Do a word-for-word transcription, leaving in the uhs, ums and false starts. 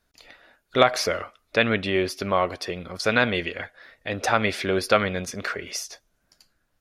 Glaxo then reduced the marketing of Zanamivir, and Tamiflu's dominance increased.